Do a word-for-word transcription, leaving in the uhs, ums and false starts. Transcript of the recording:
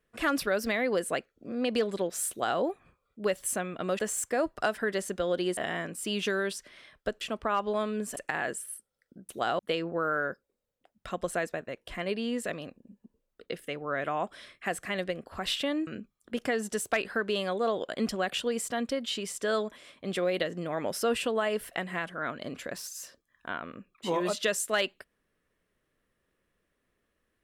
Countess Rosemary was like maybe a little slow with some emotion. The scope of her disabilities and seizures, but emotional problems as low. They were publicized by the Kennedys. I mean, if they were at all, has kind of been questioned because despite her being a little intellectually stunted, she still enjoyed a normal social life and had her own interests. Um, she well, was uh- just like